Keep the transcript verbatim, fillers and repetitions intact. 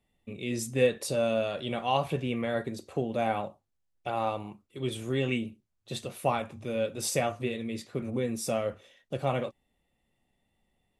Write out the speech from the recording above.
is that uh, you know, after the Americans pulled out, um, it was really just a fight that the the South Vietnamese couldn't win. So they kind of got